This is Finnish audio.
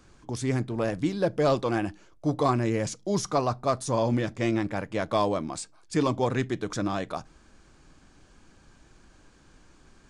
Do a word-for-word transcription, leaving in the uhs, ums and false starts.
kun siihen tulee Ville Peltonen, kukaan ei edes uskalla katsoa omia kengänkärkiä kauemmas, silloin kun on ripityksen aika.